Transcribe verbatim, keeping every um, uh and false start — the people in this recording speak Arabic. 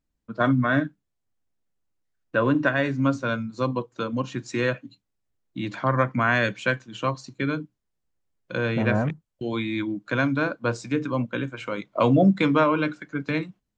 بتعامل معاه. لو انت عايز مثلا نظبط مرشد سياحي يتحرك معاه بشكل شخصي كده، آه، يلفلف تمام. وي- والكلام ده، بس دي هتبقى مكلفة شوية. او ممكن بقى اقول لك فكرة تاني،